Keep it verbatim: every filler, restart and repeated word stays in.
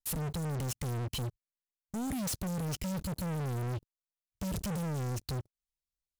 frontone del tempio. Ora esplora il campo comunale, parte dall'alto.